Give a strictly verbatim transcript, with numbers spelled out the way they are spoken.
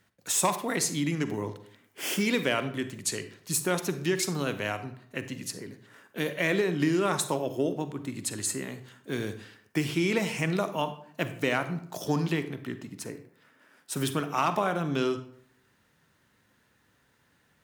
Software is eating the world. Hele verden bliver digital. De største virksomheder i verden er digitale. Alle ledere står og råber på digitalisering. Det hele handler om, at verden grundlæggende bliver digital. Så hvis man arbejder med